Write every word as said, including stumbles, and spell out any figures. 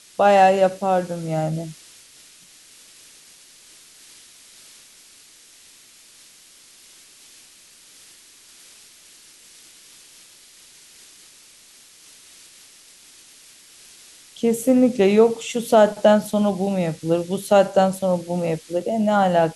Bayağı yapardım yani. Kesinlikle yok, şu saatten sonra bu mu yapılır, bu saatten sonra bu mu yapılır? Ya ne alaka?